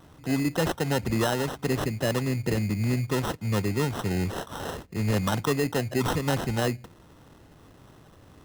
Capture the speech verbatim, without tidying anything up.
públicas como privadas presentaron emprendimientos novedosos en el marco del concurso nacional